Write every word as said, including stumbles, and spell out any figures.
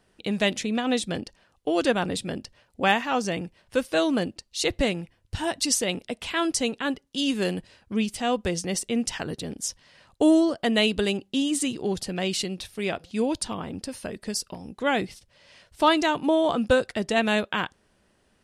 inventory management, order management, warehousing, fulfillment, shipping, purchasing, accounting, and even retail business intelligence, all enabling easy automation to free up your time to focus on growth. Find out more and book a demo at